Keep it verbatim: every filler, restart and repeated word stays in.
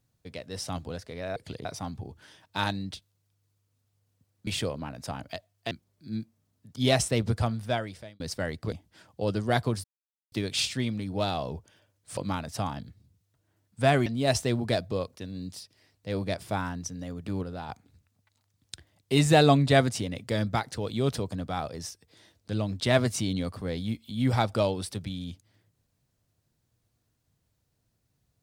get this sample, let's get that, that sample, and be short amount of time. And yes, they become very famous very quick, or the records do extremely well for amount of time. Very, and yes, they will get booked and they will get fans and they will do all of that. Is there longevity in it? Going back to what you're talking about, is the longevity in your career. You you have goals to be